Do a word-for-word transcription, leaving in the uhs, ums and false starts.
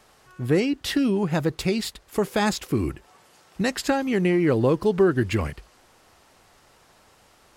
They, too, have a taste for fast food. Next time you're near your local burger joint,